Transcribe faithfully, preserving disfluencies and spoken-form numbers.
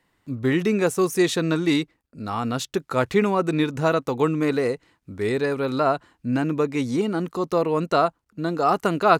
Building ಅಸೋಸಿಯೇಷನ್ನಲ್ಲಿ ನಾನಷ್ಟ್ ಕಠಿಣ್ವಾದ್ ನಿರ್ಧಾರ ತಗೊಂಡ್ಮೇಲೆ ಬೇರೇವ್ರೆಲ್ಲ ನನ್ ಬಗ್ಗೆ ಏನ್ ಅನ್ಕೊತಾರೋ ಅಂತ ನಂಗ್ ಆತಂಕ ಆಗ್ತಿದೆ.